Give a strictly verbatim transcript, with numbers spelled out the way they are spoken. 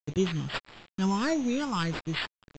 business. Now, I realize this